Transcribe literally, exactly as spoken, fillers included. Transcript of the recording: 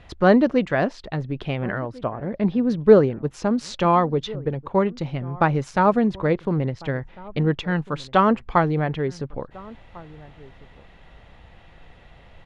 splendidly dressed, as became an earl's daughter, and he was brilliant with some star which had been accorded to him by his sovereign's grateful minister in return for staunch parliamentary support.